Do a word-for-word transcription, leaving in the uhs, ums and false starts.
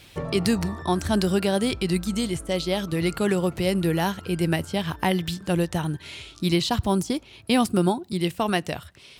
est debout, en train de regarder et de guider les stagiaires de l'école européenne de l'art et des matières à Albi, dans le Tarn. Il est charpentier et en ce moment, il est formateur.